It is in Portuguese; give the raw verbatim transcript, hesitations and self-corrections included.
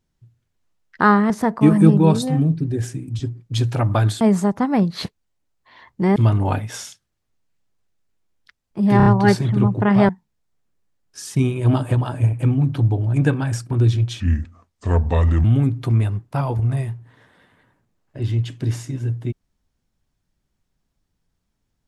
Ah, essa Eu, eu gosto correria, muito desse, de, de trabalhos exatamente, né? manuais. E é Eu não estou sempre ótimo para ocupado. Sim, é uma, é uma, é, é muito bom, ainda mais quando a gente trabalha muito mental, né? A gente precisa ter